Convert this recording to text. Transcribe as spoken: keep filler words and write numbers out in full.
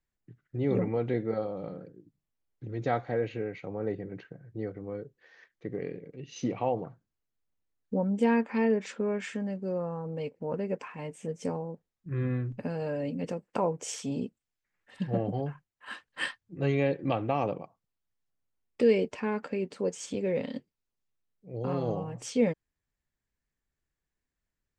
你有什有么这个？你们家开的是什么类型的车？你有什么这个喜好吗？我们家开的车是那个美国的一个牌子，叫嗯，呃，应该叫道奇。哦，那应该蛮大的吧？对，它可以坐七个人，啊、哦，七人。